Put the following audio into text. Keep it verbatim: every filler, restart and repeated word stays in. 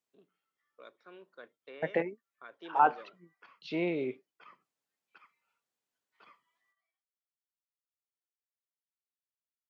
प्रथम कटे कटे हाथी बन हाथी जाऊं। जी